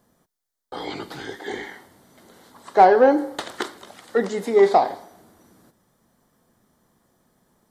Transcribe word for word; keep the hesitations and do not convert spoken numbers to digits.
I want to play a game. Skyrim or G T A five?